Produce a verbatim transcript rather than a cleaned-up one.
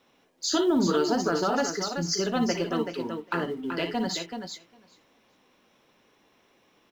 Són nombroses les obres que es conserven d'aquest autor a la Biblioteca Nacional.